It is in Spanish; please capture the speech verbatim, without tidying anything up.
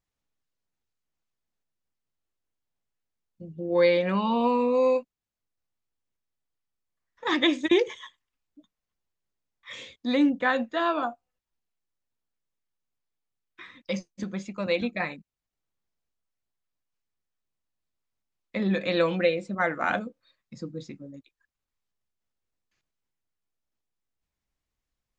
Bueno, ¿a que sí? Le encantaba. Es súper psicodélica, ¿eh? El, el hombre ese malvado es súper psicodélico.